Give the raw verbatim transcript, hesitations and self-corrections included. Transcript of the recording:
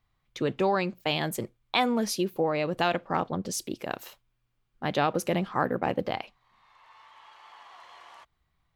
to adoring fans and endless euphoria without a problem to speak of. My job was getting harder by the day.